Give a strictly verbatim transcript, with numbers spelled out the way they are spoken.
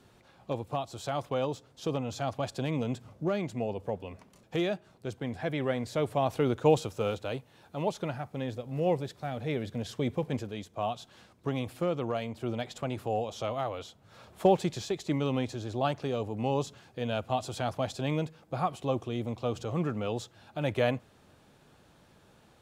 Over parts of South Wales, southern and southwestern England, rain's more the problem. Here, there's been heavy rain so far through the course of Thursday, and what's going to happen is that more of this cloud here is going to sweep up into these parts, bringing further rain through the next twenty-four or so hours. forty to sixty millimetres is likely over moors in uh, parts of southwestern England, perhaps locally even close to one hundred mils, and again,